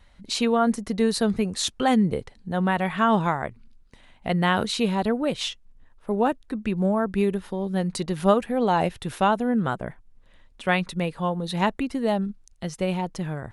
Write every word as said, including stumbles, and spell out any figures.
She wanted to do something splendid, no matter how hard. And now she had her wish. For what could be more beautiful than to devote her life to father and mother, trying to make home as happy to them as they had to her?